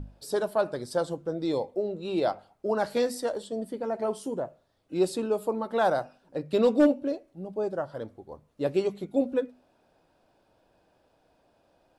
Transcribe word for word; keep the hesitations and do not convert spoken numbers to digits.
Hacer falta que sea suspendido un guía, una agencia, eso significa la clausura. Y decirlo de forma clara, el que no cumple no puede trabajar en Pucón. Y aquellos que cumplen